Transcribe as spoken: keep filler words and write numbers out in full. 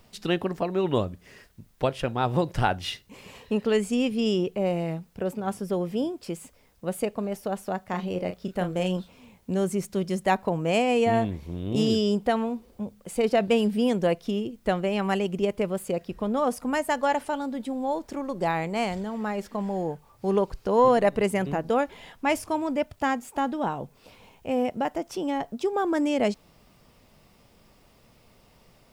estranho quando falo meu nome. Pode chamar à vontade. Inclusive, é, para os nossos ouvintes, você começou a sua carreira aqui também nos estúdios da Colmeia. Uhum. E então, seja bem-vindo aqui também. É uma alegria ter você aqui conosco. Mas agora falando de um outro lugar, né? Não mais como o locutor, apresentador, uhum. mas como deputado estadual. É, Batatinha, de uma maneira